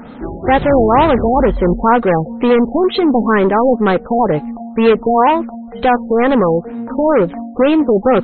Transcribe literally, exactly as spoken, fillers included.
that they're all as artists in progress. The intention behind all of my products, be it dolls, stuffed animals, clothes, games or books,